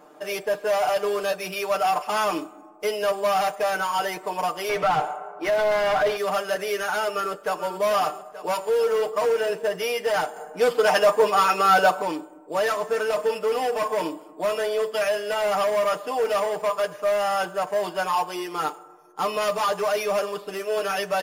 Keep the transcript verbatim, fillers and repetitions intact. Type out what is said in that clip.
الذي تساءلون به والأرحام إن الله كان عليكم رقيبا. يا أيها الذين آمنوا اتقوا الله وقولوا قولا سديدا يصلح لكم أعمالكم ويغفر لكم ذنوبكم ومن يطع الله ورسوله فقد فاز فوزا عظيما. أما بعد أيها المسلمون عباد